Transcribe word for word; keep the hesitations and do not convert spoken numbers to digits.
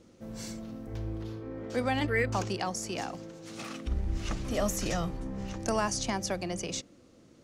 We run a group called the L C O. The L C O? The Last Chance Organization.